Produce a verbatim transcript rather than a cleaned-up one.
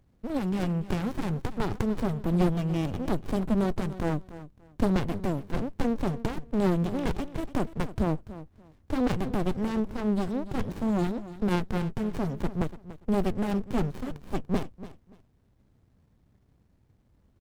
Ngành ngành kéo giảm tốc độ tăng trưởng của nhiều ngành nghề lĩnh vực trên quy mô toàn cầu. Thương mại điện tử vẫn tăng trưởng tốt nhờ những lợi ích thiết thực đặc thù. Thương mại điện tử Việt Nam không những thuận xu hướng mà còn tăng trưởng vượt bậc nhờ Việt Nam kiểm soát dịch bệnh.